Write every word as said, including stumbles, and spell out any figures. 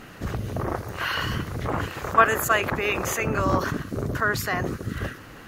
what it's like being single person